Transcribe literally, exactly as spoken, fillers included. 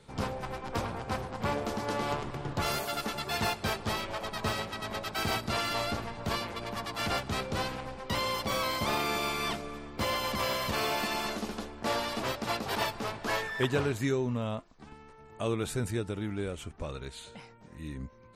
Ella les dio una adolescencia terrible a sus padres y